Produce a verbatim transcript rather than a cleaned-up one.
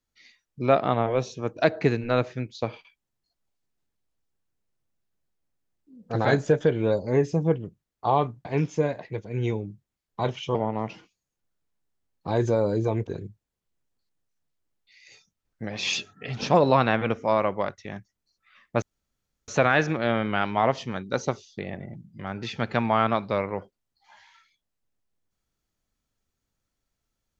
لا انا بس بتاكد ان انا فهمت صح. انت انا عايز فاهم. اسافر عايز اسافر اقعد انسى احنا في انهي يوم. عارف الشعور. طبعا عارف. عايز عايز اعمل كده. ماشي ان شاء الله هنعمله في اقرب وقت يعني. بس بس انا عايز م- ما ما اعرفش للاسف يعني ما عنديش مكان معين اقدر اروح.